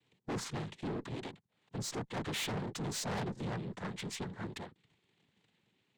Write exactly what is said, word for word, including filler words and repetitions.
He snapped the repeater and stepped like a shot to the side of the unconscious young hunter.